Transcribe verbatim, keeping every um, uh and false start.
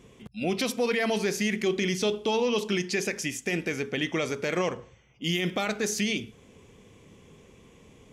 Muchos podríamos decir que utilizó todos los clichés existentes de películas de terror, y en parte sí.